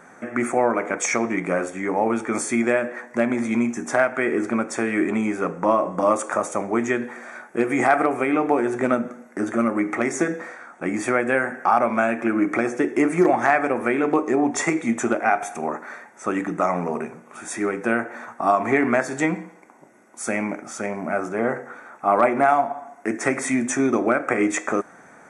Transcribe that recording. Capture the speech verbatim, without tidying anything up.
Before, like I showed you guys, you're always gonna see that. That means you need to tap it. It's gonna tell you it needs a Buzz custom widget. If you have it available, it's gonna it's gonna replace it. Like you see right there, automatically replaced it. If you don't have it available, it will take you to the App Store so you can download it. So you see right there. Um, here, messaging, same same as there. Uh, right now, it takes you to the web page because